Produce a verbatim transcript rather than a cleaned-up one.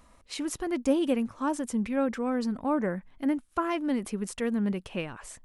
She would spend a day getting closets and bureau drawers in order, and in five minutes he would stir them into chaos.